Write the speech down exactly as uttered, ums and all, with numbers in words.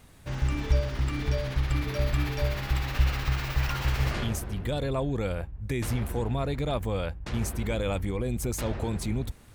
Instigare la ură, dezinformare gravă, instigare la violență sau conținut